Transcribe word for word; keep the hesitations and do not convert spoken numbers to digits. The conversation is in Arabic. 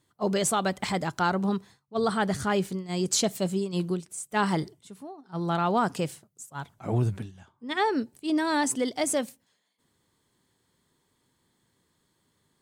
أو بإصابة أحد أقاربهم، والله هذا خايف إنه يتشفى فيني، يقول تستاهل. شوفوا الله رواه كيف صار. أعوذ بالله. نعم في ناس للأسف